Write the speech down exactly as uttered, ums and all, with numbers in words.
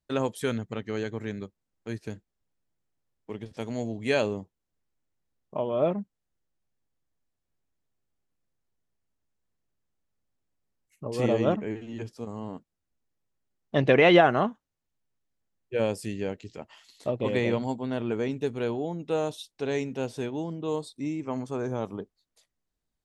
las opciones para que vaya corriendo. ¿Viste? Porque está como bugueado. A ver, a ver, Sí, a ahí, ver. ahí ya está. En teoría ya, ¿no? Ya, sí, ya, aquí está. Ok, Ok, ok. vamos a ponerle veinte preguntas, treinta segundos y vamos a dejarle.